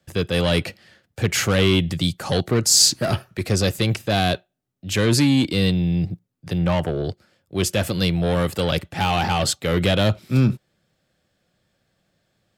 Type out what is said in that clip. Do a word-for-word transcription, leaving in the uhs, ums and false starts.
that they like portrayed the culprits. Yeah. Because I think that Josie in the novel was definitely more of the like powerhouse go-getter. Mm.